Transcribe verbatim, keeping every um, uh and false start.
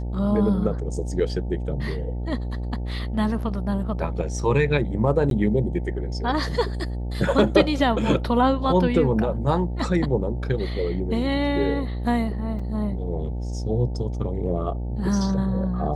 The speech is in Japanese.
で、なんとか卒業してできたんで、なるほど、なるほど。なんかそれが未だに夢に出てくるんですよ。本当にじゃあもうトラウマというか。本当に何回も何回もこの夢に出てきて、えー、はいはいはい。もう相当トラウマでしたね。